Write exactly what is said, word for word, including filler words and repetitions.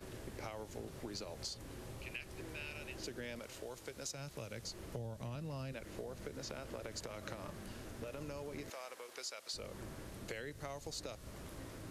powerful results. Connect with Matt on Instagram at four fitness athletics or online at four fitness athletics dot com. Let them know what you thought about this episode. Very powerful stuff.